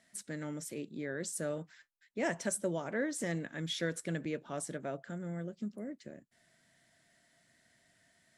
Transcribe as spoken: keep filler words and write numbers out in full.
It's been almost eight years. So yeah, test the waters, and I'm sure it's going to be a positive outcome, and we're looking forward to it.